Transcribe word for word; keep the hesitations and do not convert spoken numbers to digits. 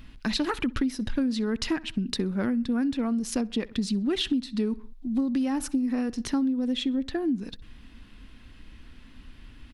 I shall have to presuppose your attachment to her, and to enter on the subject as you wish me to do, will be asking her to tell me whether she returns it.